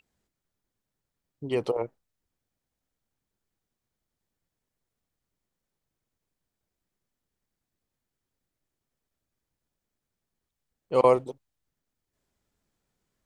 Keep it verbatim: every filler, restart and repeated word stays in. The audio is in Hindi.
ये तो है। और